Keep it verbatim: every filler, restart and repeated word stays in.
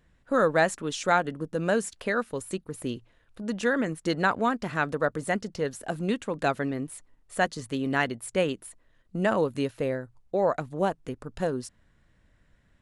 Her arrest was shrouded with the most careful secrecy, for the Germans did not want to have the representatives of neutral governments, such as the United States, know of the affair or of what they proposed.